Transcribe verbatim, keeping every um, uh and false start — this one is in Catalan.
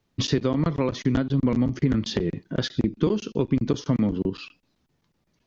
Poden ser d'homes relacionats amb el món financer, escriptors o pintors famosos.